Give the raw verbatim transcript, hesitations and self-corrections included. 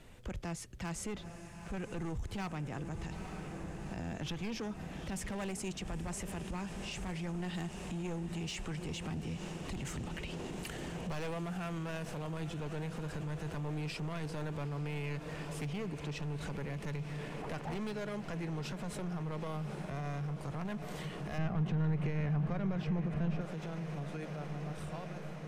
پر تاثیر پر روغتیا باندې البته ژغېږو. تاسو کولی شئ چې په دوه صفر دوه شپږ یو نهه یو دېرش شپږ دېرش باندې تلفن وکړئ. بله و من هم سلام های جداگانه خود خدمت تمامی شما عزیزان برنامه صحی گفت و شنود خبریاتری تقدیم می‌دارم. قدیر مشرف هستم همراه با همکارانم. آنچنانی که همکارم بر شما گفتن شوخی جان موضوع برنامه خواب